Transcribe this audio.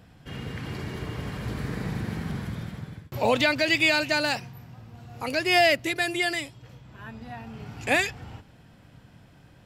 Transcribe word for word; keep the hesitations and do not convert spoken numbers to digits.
और जी अंकल जी की हाल चाल है? अंकल जी इत्थे बहंदियां ने? हाँ जी हाँ जी। हैं